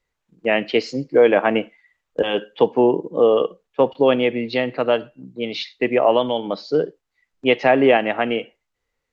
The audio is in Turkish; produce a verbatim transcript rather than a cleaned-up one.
Yani kesinlikle öyle. Hani e, topu e, topla oynayabileceğin kadar genişlikte bir alan olması yeterli yani. Hani